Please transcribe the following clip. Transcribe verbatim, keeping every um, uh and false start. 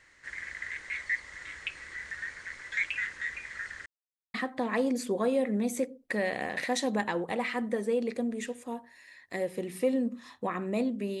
حتى عيل صغير ماسك آه، خشبة أو آلة حادة زي اللي كان بيشوفها آه، في الفيلم، وعمال